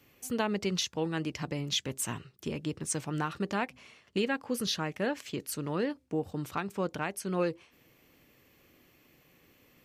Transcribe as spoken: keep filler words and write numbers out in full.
damit den Sprung an die Tabellenspitze. Die Ergebnisse vom Nachmittag: Leverkusen-Schalke vier zu null, Bochum-Frankfurt drei zu null,